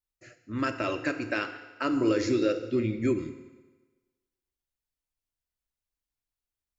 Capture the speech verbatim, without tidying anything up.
Mata el capità amb l'ajuda d'un llum.